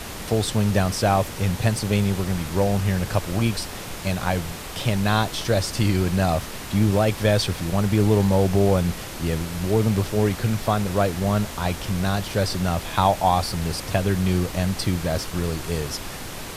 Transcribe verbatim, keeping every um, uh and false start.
full swing down south in Pennsylvania. We're going to be rolling here in a couple weeks, and I cannot stress to you enough, if you like vests or if you want to be a little mobile and you wore them before, you couldn't find the right one, I cannot stress enough how awesome this tethered new M two vest really is.